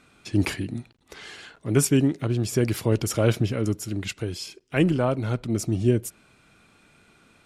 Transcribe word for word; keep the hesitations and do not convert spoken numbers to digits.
hinkriegen. Und deswegen habe ich mich sehr gefreut, dass Ralf mich also zu dem Gespräch eingeladen hat und es mir hier jetzt